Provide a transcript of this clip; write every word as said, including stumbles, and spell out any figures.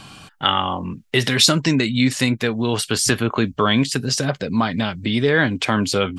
Um, is there something that you think that Will specifically brings to the staff that might not be there in terms of